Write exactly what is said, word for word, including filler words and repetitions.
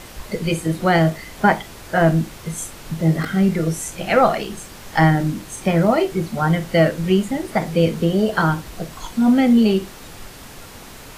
this as well, but um, the high dose steroids. Um, steroids is one of the reasons that they, they are commonly